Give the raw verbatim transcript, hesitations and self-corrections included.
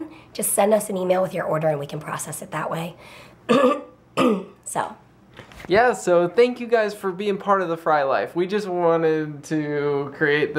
just send us an email with your order and we can process it that way. So. Yeah, so thank you guys for being part of the Fry Life. We just wanted to create